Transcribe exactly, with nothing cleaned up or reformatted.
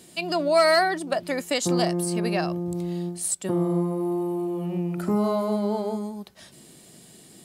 Sing the words, but through fish lips. Here we go. Stone cold